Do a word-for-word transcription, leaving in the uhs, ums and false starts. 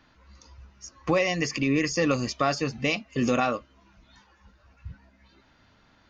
Pueden describirse los espacios de "El Dorado".